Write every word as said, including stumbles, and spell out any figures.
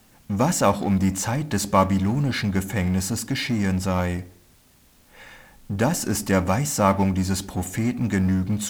was auch um die Zeit des babylonischen Gefängnisses geschehen sei. Das ist der Weissagung dieses Propheten genügend